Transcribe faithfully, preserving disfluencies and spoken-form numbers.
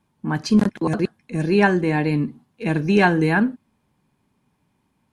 Matxinatua dago herrialdearen erdialdean,